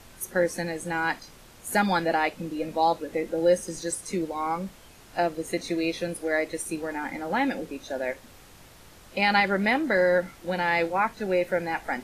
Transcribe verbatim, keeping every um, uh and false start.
this person is not someone that I can be involved with. The list is just too long of the situations where I just see we're not in alignment with each other. And I remember when I walked away from that friend